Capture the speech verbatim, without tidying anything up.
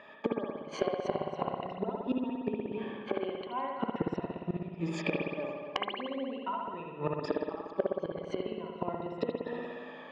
Burley said satisfied as well he might be, for the entire countryside within his scale, and even in the operating rooms of the hospitals in the city not far distant,